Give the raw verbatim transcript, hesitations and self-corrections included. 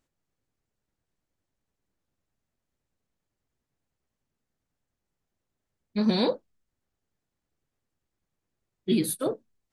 Uhum, isso.